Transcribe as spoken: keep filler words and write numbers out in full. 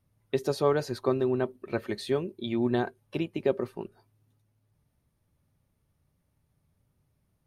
Estas obras esconden una reflexión y una crítica profunda.